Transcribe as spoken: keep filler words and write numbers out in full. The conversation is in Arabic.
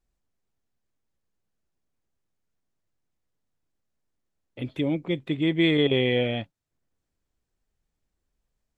انت ممكن تجيبي